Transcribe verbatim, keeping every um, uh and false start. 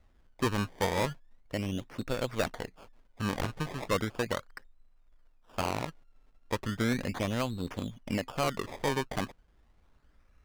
Given four, they name a keeper of records, and the office is ready for work. five. They convene a general meeting, and the club is fully comfortable.